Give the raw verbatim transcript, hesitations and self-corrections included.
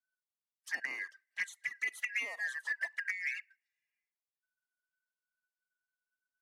Too bad. That's, that's the law.